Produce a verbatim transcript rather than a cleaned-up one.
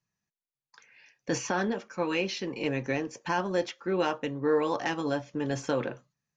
The son of Croatian immigrants, Pavelić grew up in rural Eveleth, Minnesota.